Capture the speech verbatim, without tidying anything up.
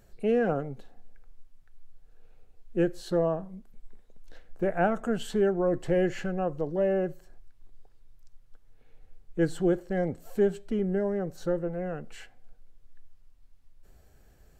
And it's uh, the accuracy of rotation of the lathe is within fifty millionths of an inch.